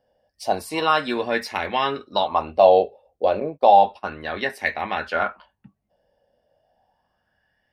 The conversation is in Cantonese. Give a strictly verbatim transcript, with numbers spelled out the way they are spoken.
陳師奶要去柴灣樂民道搵個朋友一齊打麻雀